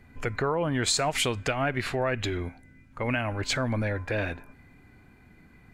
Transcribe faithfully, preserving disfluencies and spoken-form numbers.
The girl and yourself shall die before I do. Go now and return when they are dead.